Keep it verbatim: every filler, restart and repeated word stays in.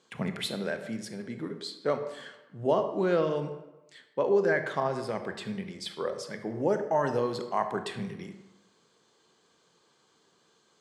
twenty percent of that feed is going to be groups. So what will, what will that cause as opportunities for us? Like, what are those opportunities?